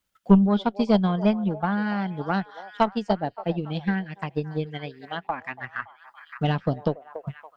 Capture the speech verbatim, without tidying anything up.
คุณโบ๊ทชอบที่จะนอนเล่นอยู่บ้านหรือว่าชอบที่จะแบบไปอยู่ในห้างอากาศเย็นๆอะไรอย่างนี้มากกว่ากันนะคะเวลาฝนตก